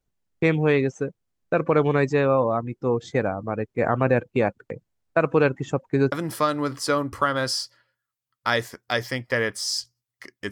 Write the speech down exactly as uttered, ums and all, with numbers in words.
ফেম হয়ে গেছে। তারপরে মনে হয় যে ও আমি তো সেরা, আমার আমার আর কি আটকে, তারপরে আর কি সবকিছু having fun with its own premise. I th- I think that it's it's